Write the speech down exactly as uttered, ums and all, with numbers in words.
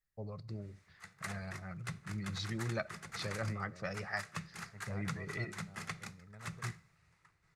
هو برضه آآ مش بيقول لأ، شغّال معاك في أيوه. أي حاجة. أنت عارف طيب أصلًا إيه إن إن أنا كنت